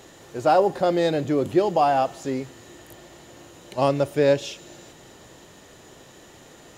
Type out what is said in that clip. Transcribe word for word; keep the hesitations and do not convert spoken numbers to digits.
is I will come in and do a gill biopsy on the fish.